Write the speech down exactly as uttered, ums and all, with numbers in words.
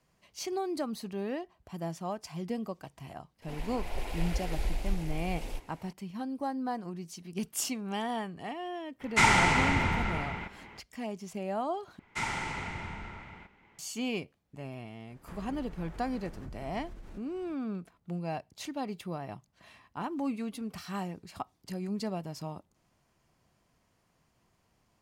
신혼 점수를 받아서 잘 된 것 같아요. 결국 융자 받기 때문에 아파트 현관만 우리 집이겠지만 아, 그래도 너무 행복하네요. 축하해 주세요. 씨, 네, 그거 하늘의 별 따기라던데. 음, 뭔가 출발이 좋아요. 아, 뭐 요즘 다 저 융자 받아서